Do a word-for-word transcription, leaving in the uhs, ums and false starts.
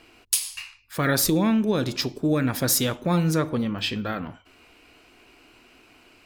Farasi wangu alichukua nafasi ya kwanza kwenye mashindano.